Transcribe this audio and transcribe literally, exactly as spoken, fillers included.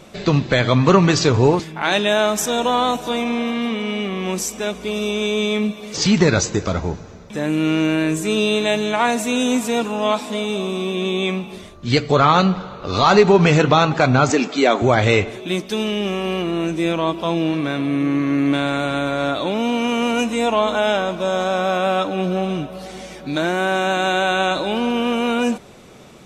तुम पैगंबरों में से हो, अला सिरातिम मुस्तकीम, सीधे रास्ते पर हो। तंजीलल अजीजिर रहीम, ये कुरान गालिब व मेहरबान का नाजिल किया हुआ है। लितुंदिर कौमन मा उन्दिर आबाउहुम मा